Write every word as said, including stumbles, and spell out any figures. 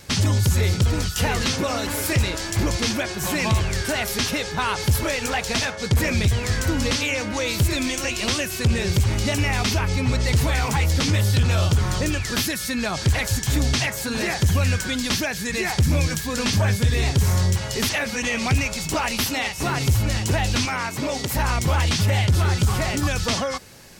Deuce, Cali Bud, Senate, Brooklyn represented. Classic hip-hop, spreading like an epidemic through the airwaves, stimulating listeners. You're now rocking with that Crown Heights commissioner, in the position to execute excellence. Yes. Run up in your residence, yes. Murder for them presidents. It's evident, my niggas body snatch, body snatch. Platinumized, multi body catch. Body catch. You never heard